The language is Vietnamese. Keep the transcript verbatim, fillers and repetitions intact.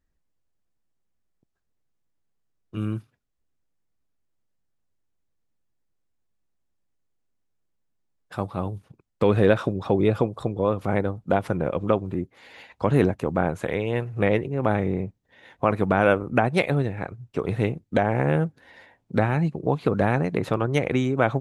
Ừ. Không không, tôi thấy là không, hầu như không không có ở vai đâu, đa phần ở ống đồng thì có thể là kiểu bà sẽ né những cái bài, hoặc là kiểu bà là đá nhẹ thôi chẳng hạn, kiểu như thế. Đá đá thì cũng có kiểu đá đấy để cho nó nhẹ đi, bà không